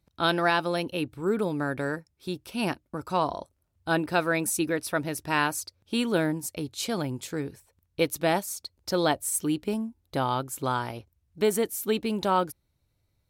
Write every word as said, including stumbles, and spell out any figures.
unraveling a brutal murder he can't recall. Uncovering secrets from his past, he learns a chilling truth. It's best to let sleeping dogs lie. Visit sleeping dogs